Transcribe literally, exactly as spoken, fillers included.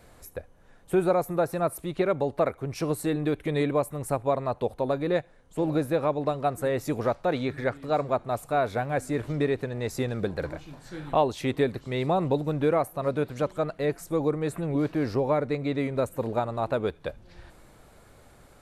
Сөз арасында Сенат спикері былтыр Күншығыс елінде өткен елбасының сапарына тоқтала келе, сол кезде қабылданған саяси құжаттар екі жақты қарым-қатынасқа жаңа серпін беретініне сенім білдірді. Ал шетелдік мейман бұл күндері Астанада өтіп жатқан экспо көрмесінің өте жоғары деңгейде ұйымдастырылғанын атап өтті.